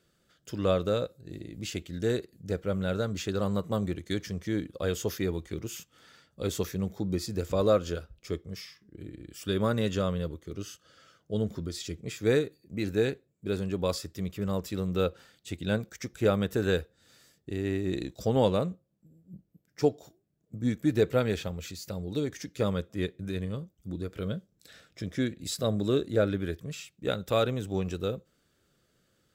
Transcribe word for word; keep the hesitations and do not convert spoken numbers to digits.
turlarda bir şekilde depremlerden bir şeyler anlatmam gerekiyor. Çünkü Ayasofya'ya bakıyoruz. Ayasofya'nın kubbesi defalarca çökmüş. Süleymaniye Camii'ne bakıyoruz. Onun kubbesi çekmiş ve bir de biraz önce bahsettiğim iki bin altı yılında çekilen Küçük Kıyamet'e de e, konu alan çok büyük bir deprem yaşanmış İstanbul'da ve Küçük Kıyamet diye deniyor bu depreme. Çünkü İstanbul'u yerle bir etmiş. Yani tarihimiz boyunca da